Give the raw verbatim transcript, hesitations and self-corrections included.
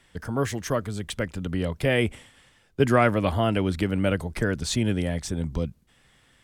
The commercial truck is expected to be okay. The driver of the Honda was given medical care at the scene of the accident, but